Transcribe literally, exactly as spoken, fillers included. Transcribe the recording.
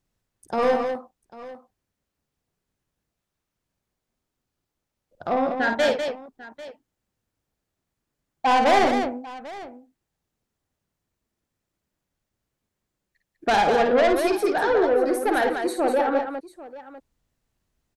اه. اه تعبان. تعبان. ف واللي هو مشيتي بقى ولسه ما عرفتيش هو ليه عمل.